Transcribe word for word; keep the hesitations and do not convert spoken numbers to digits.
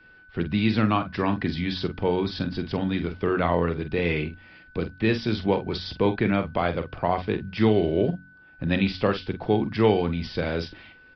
For these are not drunk as you suppose, since it's only the third hour of the day, but this is what was spoken of by the prophet Joel. And then he starts to quote Joel, and he says,